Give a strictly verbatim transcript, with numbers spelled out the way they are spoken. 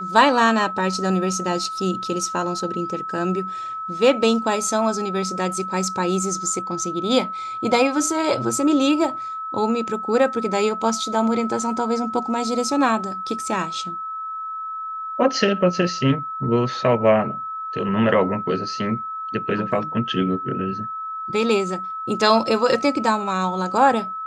vai lá na parte da universidade que, que eles falam sobre intercâmbio, vê bem quais são as universidades e quais países você conseguiria, e daí você, você me liga ou me procura, porque daí eu posso te dar uma orientação talvez um pouco mais direcionada. O que que você acha? Pode ser, pode ser sim. Vou salvar teu número, alguma coisa assim. Depois eu falo contigo, beleza? Beleza. Então, eu vou, eu tenho que dar uma aula agora.